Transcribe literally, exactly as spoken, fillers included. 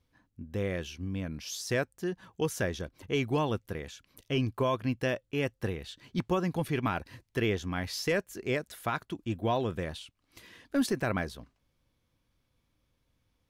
dez menos sete, ou seja, é igual a três. A incógnita é três. E podem confirmar, três mais sete é, de facto, igual a dez. Vamos tentar mais um.